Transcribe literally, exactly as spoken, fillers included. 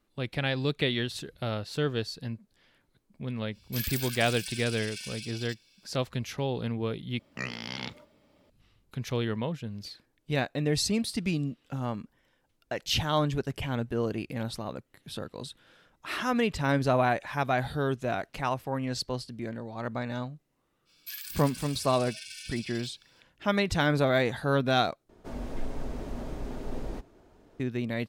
like, can I look at your uh, service and when like when people gather together, like, is there self-control in what you control your emotions? Yeah, and there seems to be um, a challenge with accountability in Slavic circles. How many times have I have I heard that California is supposed to be underwater by now from from Slavic preachers? How many times have I heard that to the United